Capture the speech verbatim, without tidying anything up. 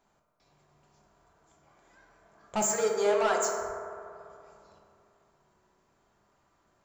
последняя мать